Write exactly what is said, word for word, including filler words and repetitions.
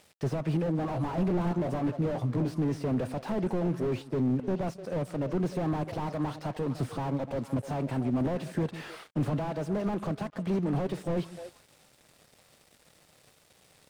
Deshalb habe ich ihn irgendwann auch mal eingeladen. Er war mit mir auch im Bundesministerium der Verteidigung, wo ich den Oberst äh, von der Bundeswehr mal klar gemacht hatte, um zu fragen, ob er uns mal zeigen kann, wie man Leute führt. Und von daher, da sind wir immer in Kontakt geblieben und heute freue ich